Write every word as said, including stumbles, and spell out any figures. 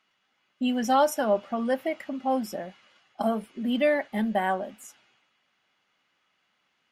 He was also a prolific composer of lieder and ballads.